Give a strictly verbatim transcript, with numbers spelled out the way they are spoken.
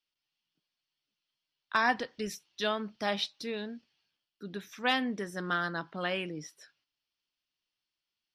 Add this John Tesh tune to the Friend the Semana playlist.